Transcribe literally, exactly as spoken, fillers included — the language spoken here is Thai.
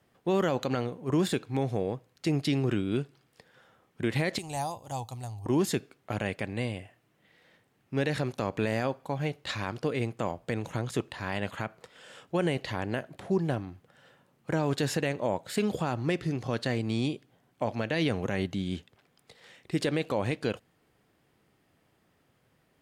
ว่าเรากำลังรู้สึกโมโหจริงๆหรือหรือแท้จริงแล้วเรากำลังรู้สึกอะไรกันแน่เมื่อได้คำตอบแล้วก็ให้ถามตัวเองต่อเป็นครั้งสุดท้ายนะครับว่าในฐานะผู้นำเราจะแสดงออกซึ่งความไม่พึงพอใจนี้ออกมาได้อย่างไรดีที่จะไม่ก่อให้เกิด